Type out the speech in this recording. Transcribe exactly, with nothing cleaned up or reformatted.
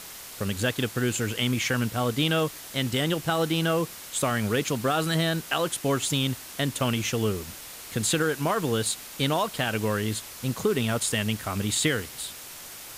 From executive producers Amy Sherman-Palladino and Daniel Palladino, starring Rachel Brosnahan, Alex Borstein, and Tony Shalhoub. Consider it marvelous in all categories, including Outstanding Comedy Series.